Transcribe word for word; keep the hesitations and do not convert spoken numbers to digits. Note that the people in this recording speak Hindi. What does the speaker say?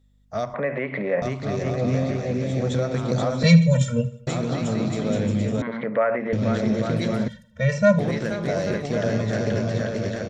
आपने देख लिया है, देख लिया है। सोच रहा था कि आपसे ही पूछ लूं के बारे में, उसके बाद ही देख बाद ही पैसा बहुत लगता है।